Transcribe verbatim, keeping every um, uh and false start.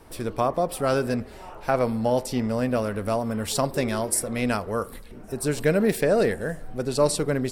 through the pop-ups rather than have a multi-million dollar development or something else that may not work. It's, there's going to be failure, but there's also going to be